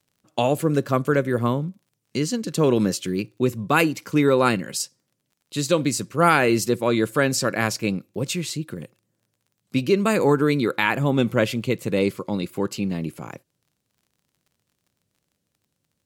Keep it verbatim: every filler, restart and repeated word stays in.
all from the comfort of your home, isn't a total mystery with Byte clear aligners. Just don't be surprised if all your friends start asking, what's your secret? Begin by ordering your at-home impression kit today for only fourteen ninety-five dollars.